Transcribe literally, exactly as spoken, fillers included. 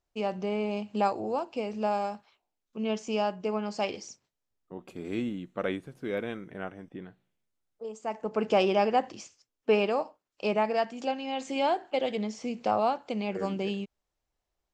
Universidad de la U B A, que es la Universidad de Buenos Aires. Ok, para irse a estudiar en, en Argentina. Exacto, porque ahí era gratis, pero era gratis la universidad, pero yo necesitaba tener dónde El, ir.